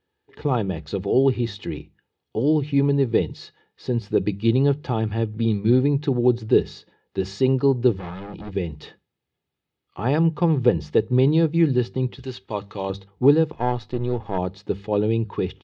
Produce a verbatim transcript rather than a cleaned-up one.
climax of all history. All human events since the beginning of time have been moving towards this, the single divine event. I am convinced that many of you listening to this podcast will have asked in your hearts the following question.